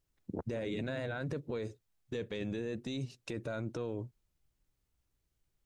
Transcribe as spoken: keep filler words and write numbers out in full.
De ahí en adelante, pues depende de ti qué tanto